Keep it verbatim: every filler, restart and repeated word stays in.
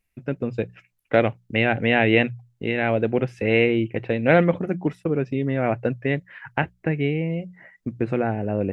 Entonces, claro, me iba, me iba bien. Era de puro seis, ¿cachai? No era el mejor del curso, pero sí me iba bastante bien. Hasta que empezó la, la adolescencia.